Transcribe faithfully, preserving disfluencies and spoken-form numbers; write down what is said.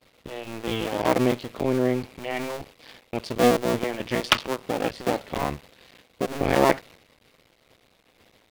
in the uh, How to Make Your Coin Ring manual. That's available again at jasons work dot etsy dot com. Let me know how you like it.